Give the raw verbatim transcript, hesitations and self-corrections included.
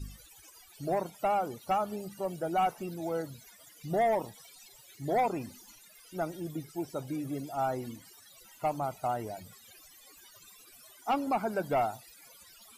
Mortal, coming from the Latin word mors, moris, nang ibig po sabihin ay kamatayan. Ang mahalaga,